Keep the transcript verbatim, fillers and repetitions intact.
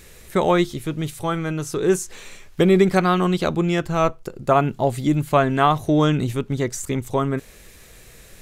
für euch. Ich würde mich freuen, wenn das so ist. Wenn ihr den Kanal noch nicht abonniert habt, dann auf jeden Fall nachholen. Ich würde mich extrem freuen, wenn